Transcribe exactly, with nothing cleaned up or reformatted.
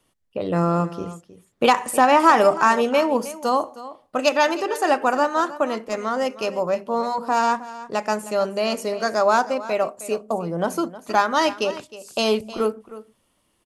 Qué loquis. Mira, ¿sabes algo? A mí me gustó, porque realmente uno se le acuerda más con el tema de que Bob Esponja, la canción de Soy un cacahuate, pero sí, obvio, una subtrama de que el Cruz.